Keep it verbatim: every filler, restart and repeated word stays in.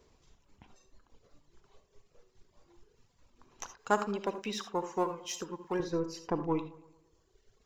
Как мне подписку оформить, чтобы пользоваться тобой?